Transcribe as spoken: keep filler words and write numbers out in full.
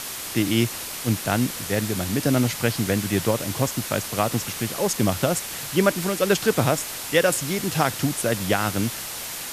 punkt de und dann werden wir mal miteinander sprechen, wenn du dir dort ein kostenfreies Beratungsgespräch ausgemacht hast, jemanden von uns an der Strippe hast, der das jeden Tag tut seit Jahren